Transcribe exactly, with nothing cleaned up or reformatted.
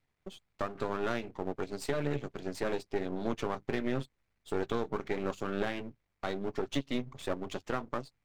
tanto online como presenciales. Los presenciales tienen mucho más premios, sobre todo porque en los online hay mucho cheating, o sea, muchas trampas.